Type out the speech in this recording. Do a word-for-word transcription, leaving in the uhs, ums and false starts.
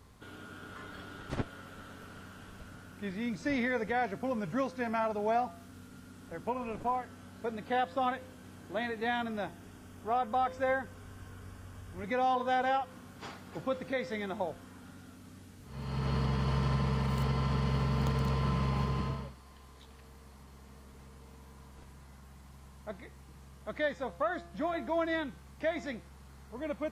As you can see here, the guys are pulling the drill stem out of the well. They're pulling it apart, putting the caps on it, laying it down in the rod box there. When we get all of that out, we'll put the casing in the hole. Okay, okay, so first joint going in, casing, we're going to put